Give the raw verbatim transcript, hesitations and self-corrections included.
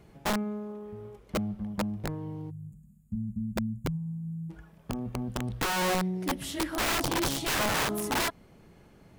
Ty przychodzisz jak